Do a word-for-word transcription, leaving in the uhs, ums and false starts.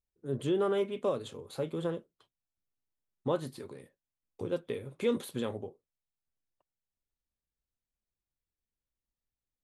じゅうななエーピー パワーでしょ？最強じゃね？マジ強くね？これだって、ピヨンプスプじゃん、ほぼ。